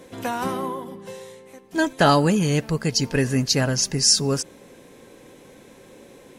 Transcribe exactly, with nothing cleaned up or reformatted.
Natal é época de presentear as pessoas